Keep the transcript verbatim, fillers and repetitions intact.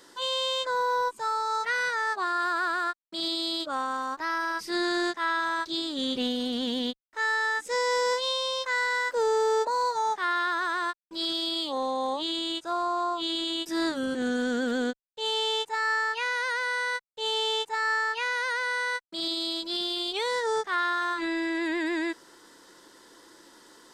空は見渡す限り、熱い雲が匂い添いずる。いざや、いざや、見に行かん。